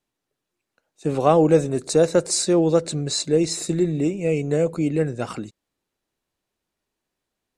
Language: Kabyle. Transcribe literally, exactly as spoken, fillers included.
Tebɣa ula d nettat ad tessiweḍ ad temmeslay s tlelli ayen akk yellan daxel-is.